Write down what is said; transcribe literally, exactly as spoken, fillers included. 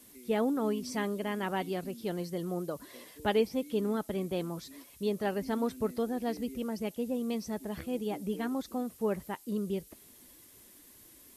que aún hoy sangran a varias regiones del mundo. Parece que no aprendemos. Mientras rezamos por todas las víctimas de aquella inmensa tragedia, digamos con fuerza, invirtamos.